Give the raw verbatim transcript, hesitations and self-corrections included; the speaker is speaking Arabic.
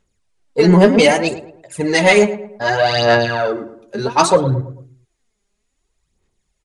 المهم يعني في النهايه، آه اللي حصل